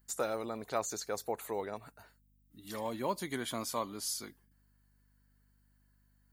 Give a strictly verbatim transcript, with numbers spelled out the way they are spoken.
Det är väl den klassiska sportfrågan. Ja, jag tycker det känns alldeles